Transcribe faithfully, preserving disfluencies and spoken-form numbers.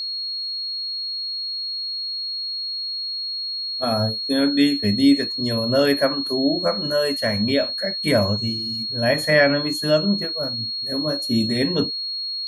Ờ, đi phải đi được nhiều nơi thăm thú khắp nơi trải nghiệm các kiểu thì lái xe nó mới sướng, chứ còn nếu mà chỉ đến một